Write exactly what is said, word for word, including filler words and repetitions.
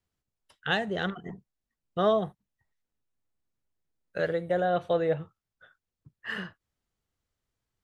عادي يا عم. اه، الرجاله فاضيه.